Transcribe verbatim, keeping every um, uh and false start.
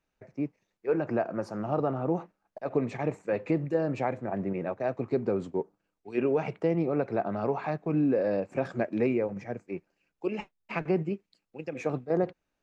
كتير، يقول لك لا مثلا النهارده انا هروح اكل مش عارف كبده مش عارف من عند مين، او اكل كبده وسجق. وواحد تاني يقول لك لا انا هروح اكل آه، فراخ مقليه ومش عارف ايه. كل الحاجات دي وانت مش واخد بالك